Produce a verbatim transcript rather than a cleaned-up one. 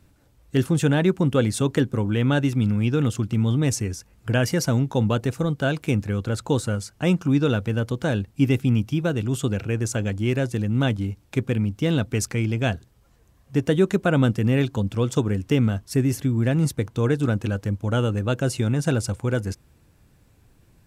El funcionario puntualizó que el problema ha disminuido en los últimos meses, gracias a un combate frontal que, entre otras cosas, ha incluido la veda total y definitiva del uso de redes agalleras del enmalle que permitían la pesca ilegal. Detalló que para mantener el control sobre el tema, se distribuirán inspectores durante la temporada de vacaciones a las afueras de